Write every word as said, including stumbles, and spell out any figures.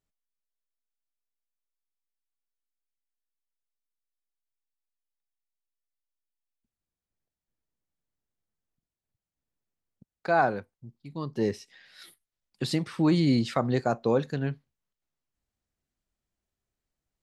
Cara, o que acontece? Eu sempre fui de família católica, né?